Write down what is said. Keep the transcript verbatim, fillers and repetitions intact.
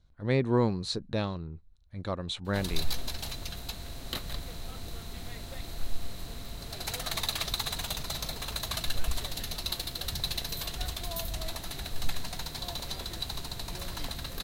I made Rome sit down and got him some brandy.